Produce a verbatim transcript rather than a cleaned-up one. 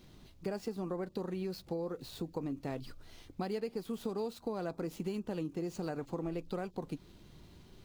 Gracias, don Roberto Ríos, por su comentario. María de Jesús Orozco, a la presidenta le interesa la reforma electoral porque